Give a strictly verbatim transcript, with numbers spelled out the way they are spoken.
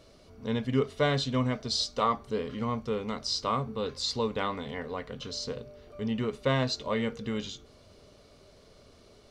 And if you do it fast, you don't have to stop the, you don't have to, not stop, but slow down the air, like I just said. When you do it fast, all you have to do is just